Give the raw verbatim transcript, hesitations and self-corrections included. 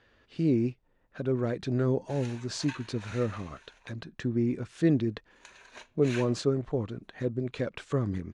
He had a right to know all the secrets of her heart, and to be offended when one so important had been kept from him.